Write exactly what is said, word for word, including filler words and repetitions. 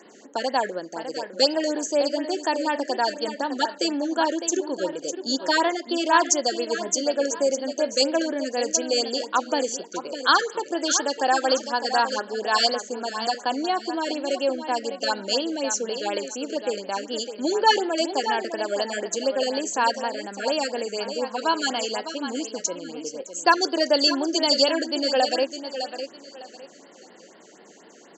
ಪರದಾಡುವಂತಾಗಿದೆ. ಬೆಂಗಳೂರು ಸೇರಿದಂತೆ ಕರ್ನಾಟಕದಾದ್ಯಂತ ಮತ್ತೆ ಮುಂಗಾರು ಚುರುಕುಗೊಂಡಿದೆ. ಈ ಕಾರಣಕ್ಕೆ ರಾಜ್ಯದ ವಿವಿಧ ಜಿಲ್ಲೆಗಳು ಸೇರಿದಂತೆ ಬೆಂಗಳೂರು ನಗರ ಜಿಲ್ಲೆಯಲ್ಲಿ ಅಬ್ಬರಿಸುತ್ತಿದೆ. ಆಂಧ್ರ ಪ್ರದೇಶದ ಕರಾವಳಿ ಭಾಗದ ಹಾಗೂ ರಾಯಲಸೀಮಾದಿಂದ ಕನ್ಯಾಕುಮಾರಿವರೆಗೆ ಉಂಟಾಗಿದ್ದ ಮೇಲ್ಮೈ ಸುಳಿಗಾಳಿ ತೀವ್ರತೆಯಿಂದಾಗಿ ಮುಂಗಾರು ಮಳೆ ಕರ್ನಾಟಕದ ಒಳನಾಡು ಜಿಲ್ಲೆಗಳಲ್ಲಿ ಸಾಧಾರಣ ಮಳೆಯಾಗಲಿದೆ ಎಂದು ಹವಾಮಾನ ಇಲಾಖೆ ಮುನ್ಸೂಚನೆ ನೀಡಿದೆ. ಸಮುದ್ರದಲ್ಲಿ ಮುಂದಿನ ಎರಡು ದಿನಗಳವರೆಗೆ